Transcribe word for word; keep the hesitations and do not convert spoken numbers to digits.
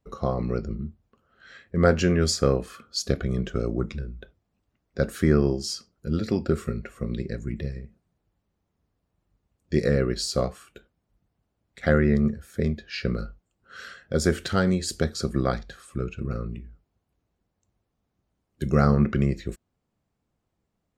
a calm rhythm. Imagine yourself stepping into a woodland that feels a little different from the everyday. The air is soft, carrying a faint shimmer, as if tiny specks of light float around you. The ground beneath your